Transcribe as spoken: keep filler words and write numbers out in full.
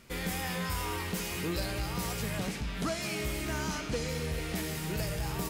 Let it all just rain on me. Let it all